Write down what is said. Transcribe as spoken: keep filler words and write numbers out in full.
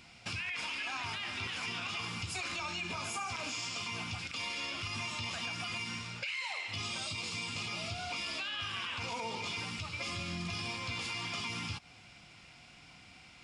Ce dernier passage.